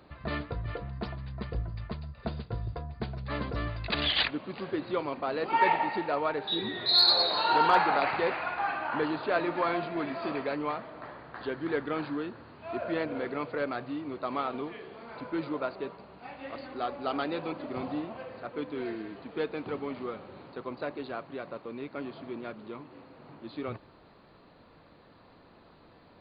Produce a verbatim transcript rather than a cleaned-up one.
Depuis tout petit, on m'en parlait. C'était difficile d'avoir des films, des matchs de basket. Mais je suis allé voir un jour au lycée de Gagnois. J'ai vu les grands jouer. Et puis un de mes grands frères m'a dit, notamment Arnaud, tu peux jouer au basket. Parce que la, la manière dont tu grandis, ça peut te, tu peux être un très bon joueur. C'est comme ça que j'ai appris à tâtonner. Quand je suis venu à Abidjan, je suis rentré.